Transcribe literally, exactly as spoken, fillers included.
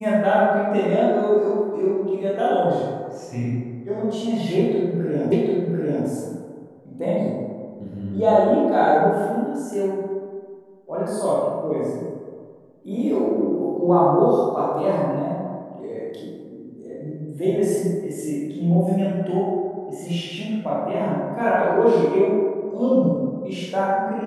Tava pentelhando, eu eu eu queria estar longe. Eu não tinha jeito com criança jeito com criança, entende? E Uhum. aí, cara, meu filho nasceu. Olha só que coisa. E o o amor paterno, né, eh, que, eh, veio esse esse que movimentou esse instinto paterno. Cara, hoje eu amo estar com